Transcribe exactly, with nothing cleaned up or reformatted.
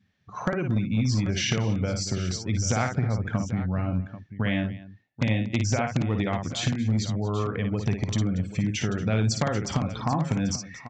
incredibly easy to show investors exactly how the company run, ran and exactly where the opportunities were and what they could do in the future. That inspired a ton of confidence.